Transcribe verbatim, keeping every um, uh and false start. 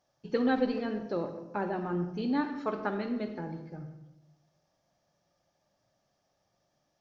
I té una brillantor adamantina fortament metàl·lica.